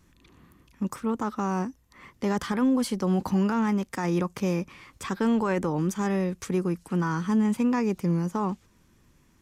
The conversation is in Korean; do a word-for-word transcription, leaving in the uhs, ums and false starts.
그러다가 내가 다른 곳이 너무 건강하니까 이렇게 작은 거에도 엄살을 부리고 있구나 하는 생각이 들면서